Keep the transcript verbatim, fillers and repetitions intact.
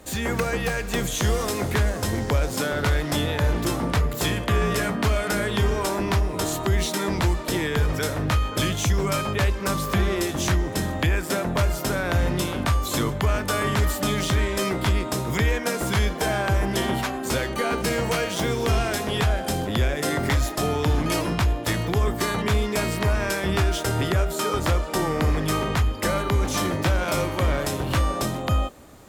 Красивая девчонка, базара нету. К тебе я по району с пышным букетом. Лечу опять навстречу без опозданий. Все падают снежинки, время свиданий. Загадывай желания, я их исполню. Ты плохо меня знаешь, я все запомню.